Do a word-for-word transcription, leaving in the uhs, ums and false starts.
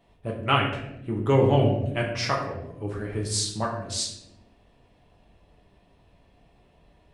At night, he would go home and chuckle over his smartness.